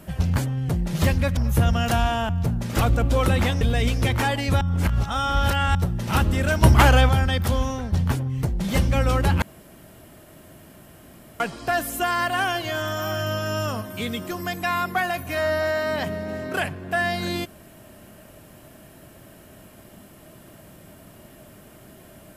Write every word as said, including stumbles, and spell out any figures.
எங்கக்கும் சமடா அத போல எங்க இங்க கடிவா ஆத்திரமும் அரவணைப்பும் எங்களோட பட்ட சாராயம் இனிக்கும் எங்க ஆம்பளக்கு ரெட்டை